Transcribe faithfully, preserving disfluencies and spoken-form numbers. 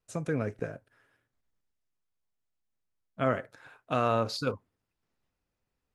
something like that. All right. Uh, so